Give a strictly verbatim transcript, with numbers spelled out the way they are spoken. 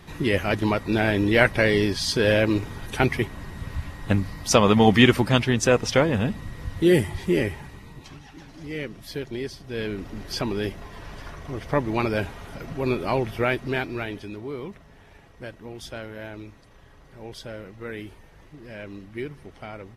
Yeah, Hajamatna and Yarte's um, country. And some of the more beautiful country in South Australia, eh? Yeah, yeah. Yeah, it certainly is. The, some of the, well, it's probably one of the one of the oldest ra- mountain range in the world, but also um, also a very um, beautiful part of